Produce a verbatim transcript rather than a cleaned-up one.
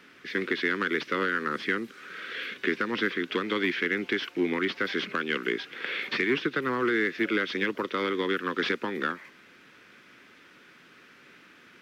que se llama El Estado de la Nación, que estamos efectuando diferentes humoristas españoles. ¿Sería usted tan amable de decirle al señor portavoz del Gobierno que se ponga?